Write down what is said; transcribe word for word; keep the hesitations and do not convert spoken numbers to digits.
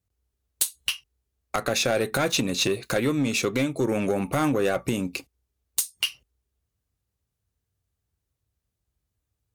Akashare ka kinekye kari omu maisho g'enkurungo mpango ya pink.